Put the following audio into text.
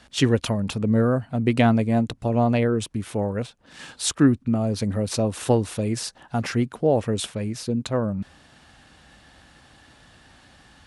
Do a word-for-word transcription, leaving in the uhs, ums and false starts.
She returned to the mirror and began again to put on airs before it, scrutinising herself full face and three-quarters face in turn.